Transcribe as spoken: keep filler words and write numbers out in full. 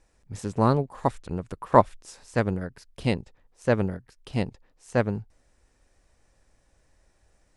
Missus Lionel Crofton of the Crofts, Sevenoaks, Kent, Sevenoaks, Kent, seven